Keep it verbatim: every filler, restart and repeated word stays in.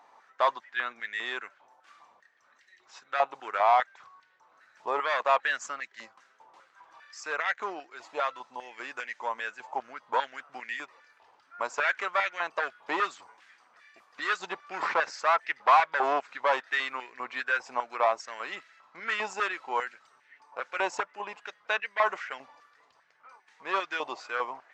tal do Triângulo Mineiro, Cidade do Buraco. Lorival, eu tava pensando aqui, será que o, esse viaduto novo aí da Nicomedes ficou muito bom, muito bonito, mas será que ele vai aguentar o peso? O peso de puxa-saco e baba-ovo que vai ter aí no, no dia dessa inauguração aí? Misericórdia. Vai parecer política até debaixo do chão. Meu Deus do céu, viu?